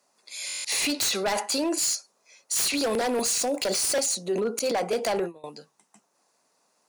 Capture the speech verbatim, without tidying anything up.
Fitch Ratings suit en annonçant qu'elle cesse de noter la dette allemande.